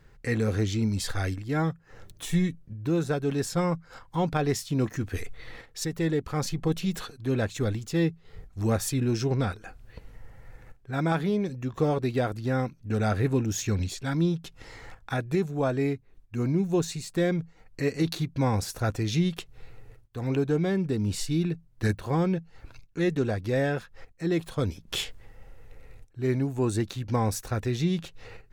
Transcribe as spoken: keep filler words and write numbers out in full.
et le régime israélien tue deux adolescents en Palestine occupée. C'étaient les principaux titres de l'actualité. Voici le journal. La marine du corps des gardiens de la révolution islamique a dévoilé de nouveaux systèmes et équipements stratégiques dans le domaine des missiles, des drones et de la guerre électronique. Les nouveaux équipements stratégiques